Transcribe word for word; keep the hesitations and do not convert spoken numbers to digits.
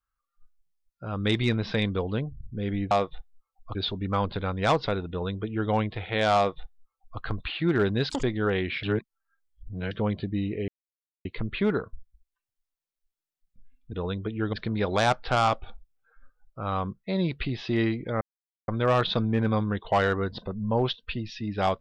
uh, maybe in the same building. Maybe have, uh, this will be mounted on the outside of the building, but you're going to have a computer in this configuration. And there's going to be a, a computer in the building, but you're going to be a laptop, um, any P C. Um, there are some minimum requirements, but most P Cs out